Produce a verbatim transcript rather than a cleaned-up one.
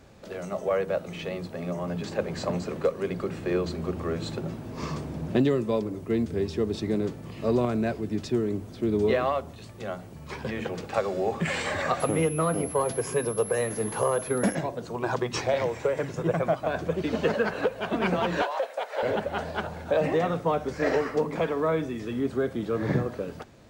They're not worried about the machines being on, they're just having songs that have got really good feels and good grooves to them. And your involvement with Greenpeace, you're obviously going to align that with your touring through the world? Yeah, I just, you know, usual tug-of-war. A mere ninety-five percent of the band's entire touring profits will now be channeled to Amsterdam. The other five percent will, will go to Rosie's, a youth refuge on the Gold Coast.